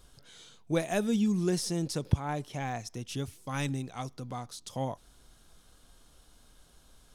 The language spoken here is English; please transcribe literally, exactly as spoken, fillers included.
Wherever you listen to podcasts that you're finding Out the Box Talk.